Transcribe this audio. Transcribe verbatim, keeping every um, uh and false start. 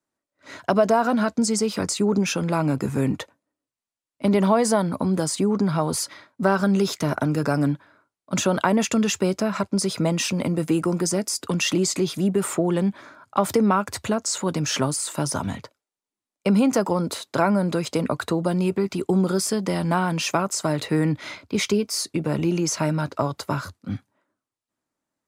Aber daran hatten sie sich als Juden schon lange gewöhnt. In den Häusern um das Judenhaus waren Lichter angegangen, und schon eine Stunde später hatten sich Menschen in Bewegung gesetzt und schließlich wie befohlen auf dem Marktplatz vor dem Schloss versammelt. Im Hintergrund drangen durch den Oktobernebel die Umrisse der nahen Schwarzwaldhöhen, die stets über Lillys Heimatort wachten.